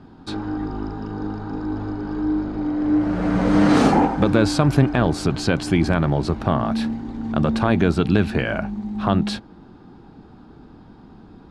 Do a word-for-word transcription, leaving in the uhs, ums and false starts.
But there's something else that sets these animals apart, and the tigers that live here hunt